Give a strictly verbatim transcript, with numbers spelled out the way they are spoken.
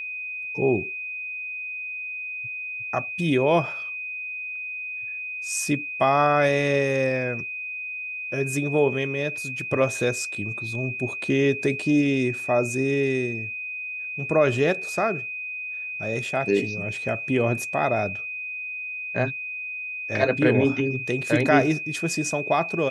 ou a pior, se pá, é, é desenvolvimento de processos químicos. Um, porque tem que fazer um projeto, sabe? Aí é Sei, chatinho. Eu sim. acho que é a pior disparado. É. É a Cara, pra mim pior. tem, E tem que pra mim ficar. tem, E, e, tipo assim, são quatro